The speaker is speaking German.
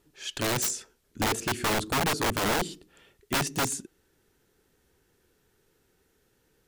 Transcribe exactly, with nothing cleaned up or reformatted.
Stress letztlich für uns gut ist und für nicht, ist es